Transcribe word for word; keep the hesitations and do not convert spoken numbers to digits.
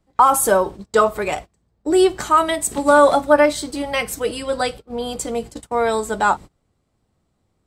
Also, don't forget, leave comments below of what I should do next, what you would like me to make tutorials about.